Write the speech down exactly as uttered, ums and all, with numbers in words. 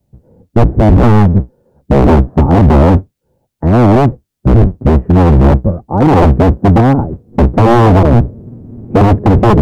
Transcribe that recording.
if they had a fiber and additional helper. I know just the guy.